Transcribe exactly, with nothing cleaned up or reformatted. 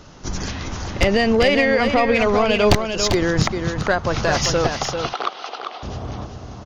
And then later, and then later I'm probably gonna I'm run, probably it over, run it over the scooter and scooter and crap like that. Crap so. Like that, so.